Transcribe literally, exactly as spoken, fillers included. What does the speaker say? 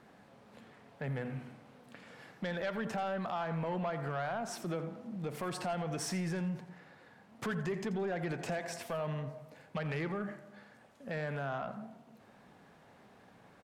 Amen. Man, every time I mow my grass for the, the first time of the season, predictably I get a text from my neighbor, and uh,